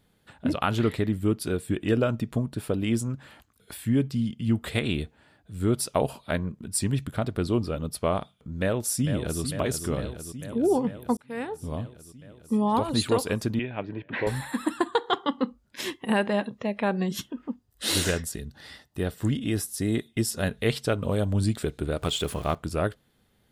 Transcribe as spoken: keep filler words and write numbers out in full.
Also Angelo Kelly wird äh, für Irland die Punkte verlesen. Für die U K wird es auch eine ziemlich bekannte Person sein, und zwar Mel C, Mel also C, Spice also Girl. Also oh, okay. Ja. Ja, doch nicht Ross doch. Anthony, haben sie nicht bekommen. Ja, der, der kann nicht. Wir werden sehen. Der Free E S C ist ein echter neuer Musikwettbewerb, hat Stefan Raab gesagt.